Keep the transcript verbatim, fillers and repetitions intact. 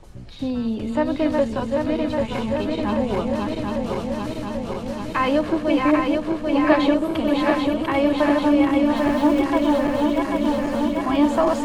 que... Sabe aquele pessoal que vira de cachorro quente na rua? Aí eu fui pegar, aí eu fui pegar um cachorro quente, aí eu falei, aí eu falei, põe essa